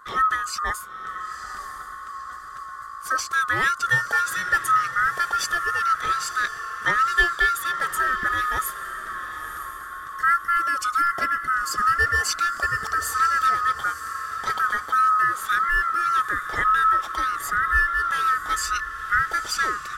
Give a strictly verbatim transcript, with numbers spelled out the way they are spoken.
判断します。そしてだいいち団体選抜に合格した者に対してだいに団体選抜を行います。空港の事業科目をそのまま試験科目とするのではなく、各学院の専門分野と関連の深い数学問題を課し、合格者を決